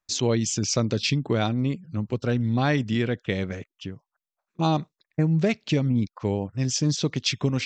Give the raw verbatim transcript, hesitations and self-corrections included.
suoi sessantacinque anni non potrei mai dire che è vecchio, ma è un vecchio amico, nel senso che ci conosciamo